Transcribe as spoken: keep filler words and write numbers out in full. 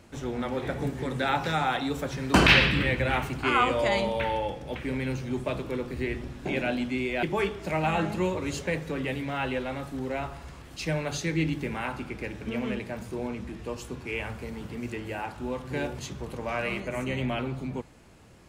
Una volta concordata, io facendo copertine grafiche ah, okay. ho, ho più o meno sviluppato quello che era l'idea. E poi tra l'altro rispetto agli animali e alla natura c'è una serie di tematiche che riprendiamo mm-hmm. nelle canzoni piuttosto che anche nei temi degli artwork. Si può trovare per ogni animale un comportamento